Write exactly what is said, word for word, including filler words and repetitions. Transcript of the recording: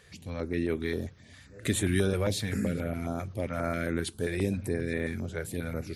Todo aquello que, que sirvió de base para, para el expediente de, vamos a decir, de la